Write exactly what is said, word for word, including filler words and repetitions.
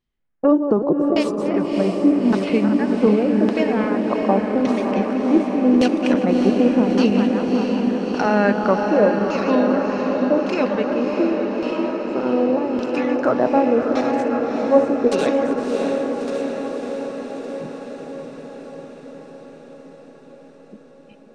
Ừ, tôi cũng thích kiểu mấy phim hoạt hình các thứ ấy, không biết là cậu có xem mấy cái phim Disney không? Kiểu mấy cái phim hoạt hình ờ, có kiểu có kiểu mấy cái phim ờ, live action. Cậu đã bao giờ xem Ngô Sinh Tử chưa?